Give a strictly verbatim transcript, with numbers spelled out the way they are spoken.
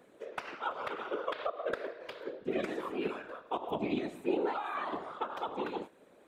Do you see? Do you see myself? Do you